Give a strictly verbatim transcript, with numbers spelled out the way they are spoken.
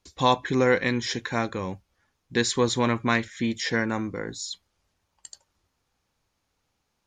Popular in Chicago, this was one of my feature numbers.